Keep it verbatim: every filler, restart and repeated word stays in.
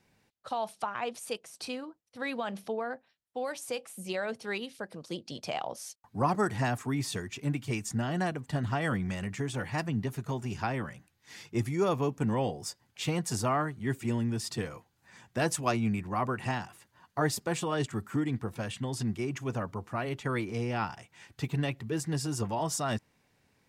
Call five six two, three one four, four six zero three for complete details. Robert Half research indicates nine out of ten hiring managers are having difficulty hiring. If you have open roles, chances are you're feeling this too. That's why you need Robert Half. Our specialized recruiting professionals engage with our proprietary A I to connect businesses of all sizes.